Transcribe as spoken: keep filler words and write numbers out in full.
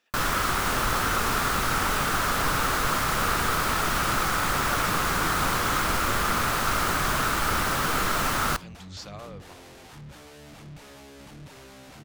Tout ça. Euh...